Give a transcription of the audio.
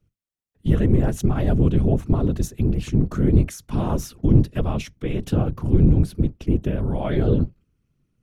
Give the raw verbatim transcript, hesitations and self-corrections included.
Jeremias Meyer wurde Hofmaler des englischen Königspaars und er war später Gründungsmitglied der Royal